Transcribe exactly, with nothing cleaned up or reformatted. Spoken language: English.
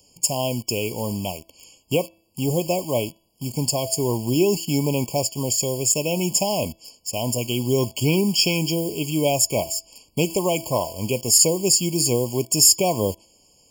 time, day, or night. Yep, you heard that right. You can talk to a real human in customer service at any time. Sounds like a real game changer if you ask us. Make the right call and get the service you deserve with Discover.